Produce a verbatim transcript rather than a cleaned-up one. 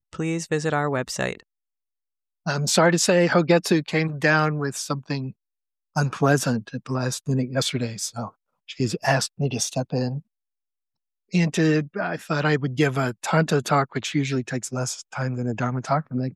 please visit our website. I'm sorry to say Hogetsu came down with something unpleasant at the last minute yesterday, so she's asked me to step in. And to, I thought I would give a Tanto talk, which usually takes less time than a Dharma talk, and I